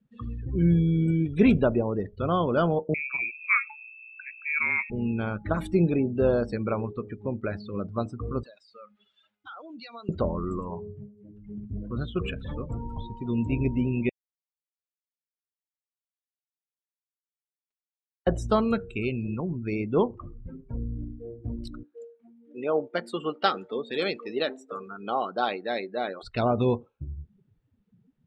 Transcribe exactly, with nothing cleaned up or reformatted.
Mm, grid abbiamo detto, no? Volevamo un, un crafting grid, sembra molto più complesso con l'advanced processor. Ah, un diamantollo. Cos'è successo? Ho sentito un ding ding. Redstone che non vedo. Ne ho un pezzo soltanto? Seriamente di redstone? No, dai, dai, dai, ho scavato